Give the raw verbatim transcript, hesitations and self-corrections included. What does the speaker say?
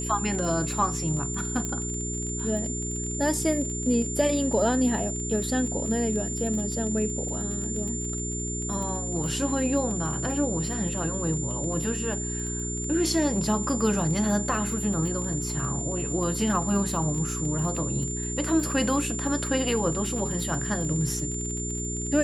方面的创新吧。对，那现你在英国，那你还有有像国内的软件吗？像微博啊这种？嗯，我是会用的，但是我现在很少用微博了。我就是因为现在你知道各个软件它的大数据能力都很强，我我经常会用小红书，然后抖音，因为他们推都是他们推给我都是我很喜欢看的东西。对，